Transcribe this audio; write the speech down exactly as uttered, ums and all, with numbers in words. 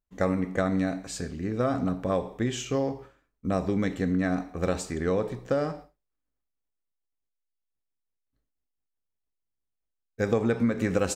κανονικά μια σελίδα, να πάω πίσω, να δούμε και μια δραστηριότητα. Εδώ βλέπουμε τη δραστηριότητα